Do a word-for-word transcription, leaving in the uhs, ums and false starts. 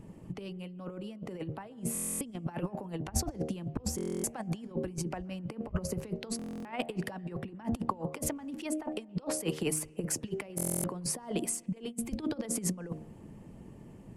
en el nororiente del país. Sin embargo, con el paso del tiempo se ha expandido principalmente por los efectos del cambio climático, que se manifiesta en dos ejes, explica Isabel González, del Instituto de Sismología.